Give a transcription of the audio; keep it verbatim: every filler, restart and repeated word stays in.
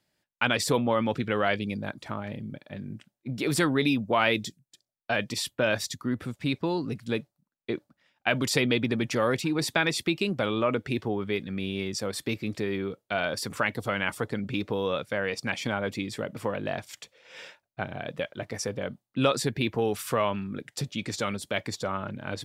And I saw more and more people arriving in that time. And it was a really wide, uh, dispersed group of people. Like, like it, I would say maybe the majority was Spanish speaking, but a lot of people were Vietnamese. I was speaking to uh, some Francophone African people of various nationalities right before I left. Uh, there, like I said, there are lots of people from like, Tajikistan, Uzbekistan, Az-